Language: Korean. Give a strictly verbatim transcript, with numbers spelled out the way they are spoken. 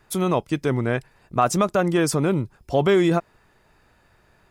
수는 없기 때문에 마지막 단계에서는 법에 의한